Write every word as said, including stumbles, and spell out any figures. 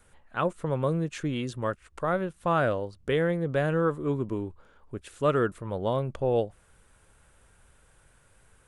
Out from among the trees marched private files bearing the banner of Oogaboo, which fluttered from a long pole.